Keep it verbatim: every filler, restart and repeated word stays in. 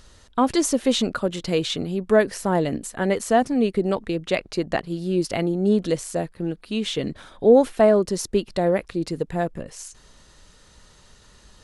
After sufficient cogitation, he broke silence, and it certainly could not be objected that he used any needless circumlocution or failed to speak directly to the purpose.